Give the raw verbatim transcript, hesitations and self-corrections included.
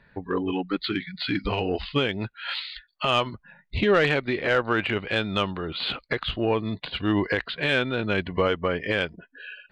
over a little bit so you can see the whole thing. Um, here I have the average of n numbers, x one through xn, and I divide by n.